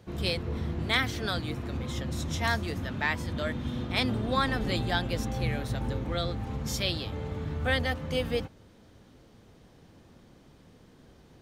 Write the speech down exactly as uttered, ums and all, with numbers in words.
Kid, National Youth Commission's Child Youth Ambassador, and one of the youngest heroes of the world, saying, productivity